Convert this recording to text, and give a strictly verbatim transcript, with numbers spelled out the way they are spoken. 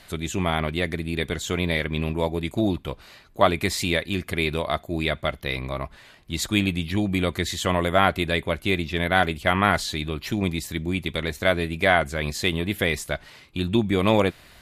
disumano di aggredire persone inermi in un luogo di culto, quale che sia il credo a cui appartengono. Gli squilli di giubilo che si sono levati dai quartieri generali di Hamas, i dolciumi distribuiti per le strade di Gaza in segno di festa, il dubbio onore